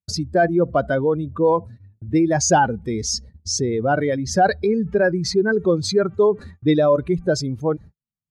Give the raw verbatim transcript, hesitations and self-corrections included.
Universitario Patagónico de las Artes. Se va a realizar el tradicional concierto de la Orquesta Sinfónica